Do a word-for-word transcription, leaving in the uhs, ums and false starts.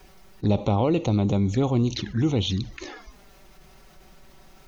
La parole est à Madame Véronique Louwagie,